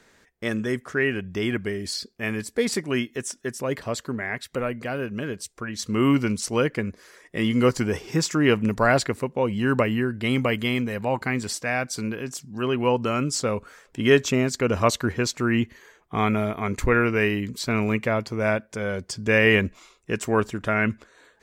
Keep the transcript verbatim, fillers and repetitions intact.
and they've created a database, and it's basically, it's it's like Husker Max, but I got to admit, it's pretty smooth and slick, and, and you can go through the history of Nebraska football year by year, game by game. They have all kinds of stats, and it's really well done. So if you get a chance, go to Husker History on uh, on Twitter. They sent a link out to that uh, today, and it's worth your time.